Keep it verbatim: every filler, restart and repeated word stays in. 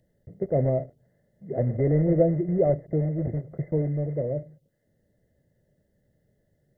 ama yani geleneği bence iyi açtığımız için kış oyunları da var.